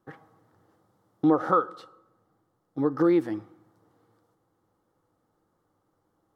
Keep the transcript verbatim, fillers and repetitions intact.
when we're hurt, when we're grieving.